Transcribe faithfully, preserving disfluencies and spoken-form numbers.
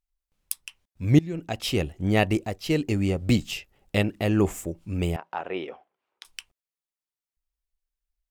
Milion achiel nyadi achiel ewi abich en elufu mia ariyo.